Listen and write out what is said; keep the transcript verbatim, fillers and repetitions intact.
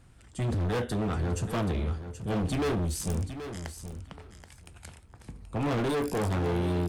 轉頭呢一整埋又出翻嚟嘅，我唔知咩回事。咁啊，呢一個係